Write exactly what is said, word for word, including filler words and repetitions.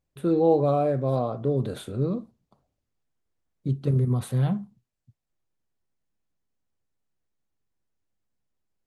都合が合えばどうです？行ってみません？